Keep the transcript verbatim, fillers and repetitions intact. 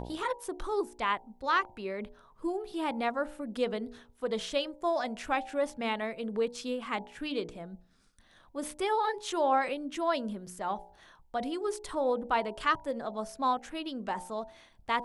He had supposed that Blackbeard, whom he had never forgiven for the shameful and treacherous manner in which he had treated him, was still on shore enjoying himself, but he was told by the captain of a small trading vessel that